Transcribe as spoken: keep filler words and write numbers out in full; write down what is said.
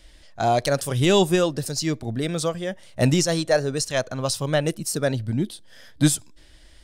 Uh, kan het voor heel veel defensieve problemen zorgen. En die zag ik tijdens de wedstrijd en was voor mij net iets te weinig benut. Dus